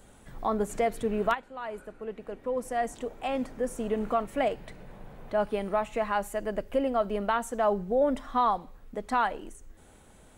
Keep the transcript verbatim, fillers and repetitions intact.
on the steps to revitalize the political process to end the Syrian conflict. Turkey and Russia have said that the killing of the ambassador won't harm the ties.